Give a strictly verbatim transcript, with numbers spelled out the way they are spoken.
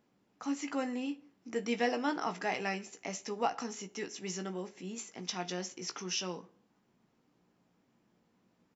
Consequently, the development of guidelines as to what constitutes reasonable fees and charges is crucial.